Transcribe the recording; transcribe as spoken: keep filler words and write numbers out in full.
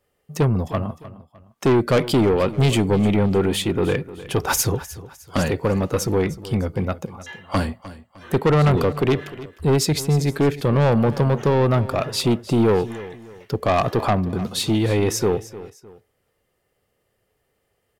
読むのかなっていうか、企業はにじゅうごミリオンドルシードで調達をして、これまたすごい金額になってます。はい。で、これはなんかクリプト、エーシックスティーンジー クリプトのもともとなんか シーティーオー とか、あと幹部の シーアイエスオー